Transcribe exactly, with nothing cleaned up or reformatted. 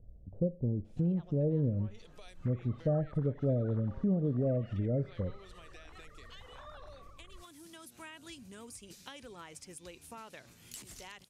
Tipped and we steam slowly in, making fast to the flow within two hundred yards of the ice pit. Anyone who knows Bradley knows he idolized his late father. His dad